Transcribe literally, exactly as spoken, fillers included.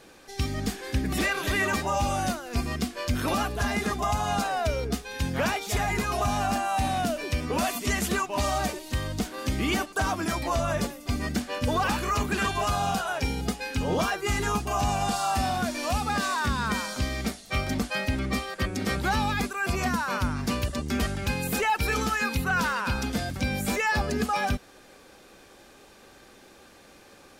Держи любовь, хватай любовь, качай любовь. Вот здесь любовь, и там любовь, вокруг любовь, лови любовь. Оба! Давай, друзья, все целуемся, все обнимают.